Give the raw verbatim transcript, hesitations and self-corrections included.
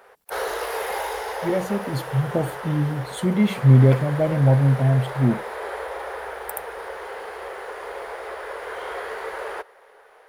U S A is part of the Swedish media company Modern Times Group.